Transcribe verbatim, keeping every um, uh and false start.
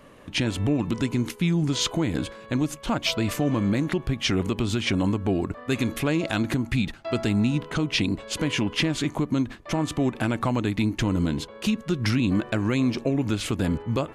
chessboard, but they can feel the squares, and with touch they form a mental picture of the position on the board. They can play and compete, but they need coaching, special chess equipment, transport and accommodating tournaments. Keep the Dream arrange all of this for them, but